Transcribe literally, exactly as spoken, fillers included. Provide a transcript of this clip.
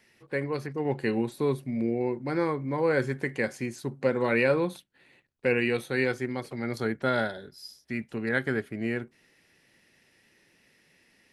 Tengo así como que gustos muy, bueno, no voy a decirte que así súper variados, pero yo soy así más o menos ahorita, si tuviera que definir